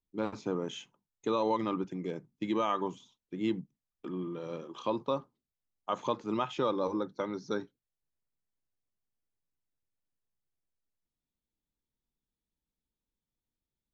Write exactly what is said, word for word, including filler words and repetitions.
بس يا باشا، كده قورنا البتنجان. تيجي بقى على رز، تجيب ال- الخلطة. عارف خلطة المحشي ولا أقول لك بتعمل إزاي؟